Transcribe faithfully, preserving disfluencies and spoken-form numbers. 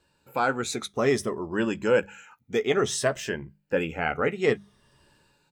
five or six plays that were really good. The interception that he had, right? He had